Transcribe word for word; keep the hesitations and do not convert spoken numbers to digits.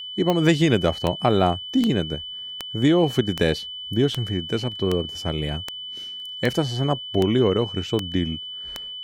Είπαμε δεν γίνεται αυτό, αλλά τι γίνεται. Δύο φοιτητές, δύο συμφοιτητές από το Θεσσαλία έφτασαν σε ένα πολύ ωραίο χρυσό deal.